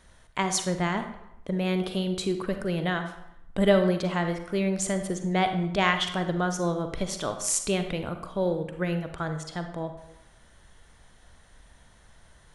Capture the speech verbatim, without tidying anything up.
As for that, the man came to quickly enough, but only to have his clearing senses met and dashed by the muzzle of a pistol, stamping a cold ring upon his temple.